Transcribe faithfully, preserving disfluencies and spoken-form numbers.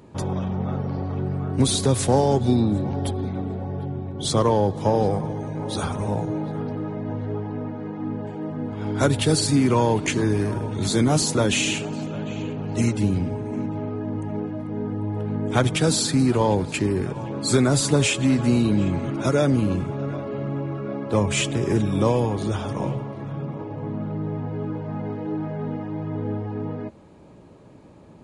مصطفی بود سراپا زهرا، هر کسی را که ز نسلش دیدیم، هر کسی را که ز نسلش دیدیم حرمی داشته الا زهرا.